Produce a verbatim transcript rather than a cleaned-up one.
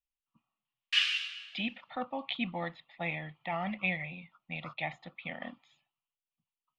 Deep Purple keyboards player Don Airey made a guest appearance.